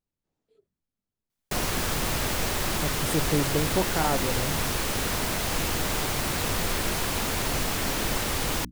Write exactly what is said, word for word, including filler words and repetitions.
Aqui você fez bem focado, né?